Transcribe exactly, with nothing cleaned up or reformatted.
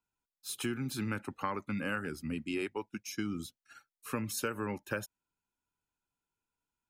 Students in metropolitan areas may be able to choose from several test